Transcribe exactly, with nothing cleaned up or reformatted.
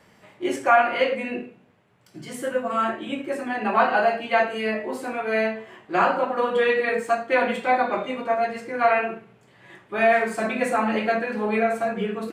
इस कारण एक दिन जिस समय वहाँ ईद के समय नमाज अदा की जाती है, उस समय वह लाल कपड़ों जो एक सत्य और निष्ठा का प्रतीक होता था, जिसके कारण वह सभी के सामने एकत्रित हो गया, सब भीड़ को